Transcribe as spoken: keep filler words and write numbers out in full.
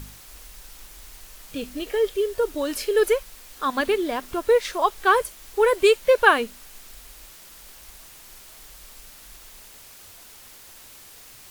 Technical team তো বলছিল যে আমাদের ল্যাপটপের সব কাজ ওরা দেখতে পায়।